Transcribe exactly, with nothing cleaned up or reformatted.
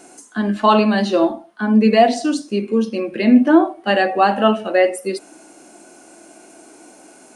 en foli major, amb diversos tipus d'impremta per a quatre alfabets distints.